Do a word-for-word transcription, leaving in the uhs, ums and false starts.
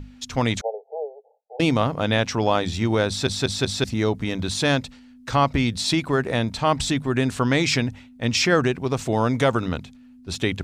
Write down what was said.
twenty twenty-three, Lima, a naturalized U S Ethiopian descent, copied secret and top-secret information and shared it with a foreign government. The State